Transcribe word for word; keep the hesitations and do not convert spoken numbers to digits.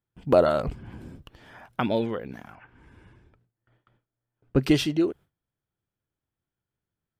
But uh, I'm over it now. But can she do it?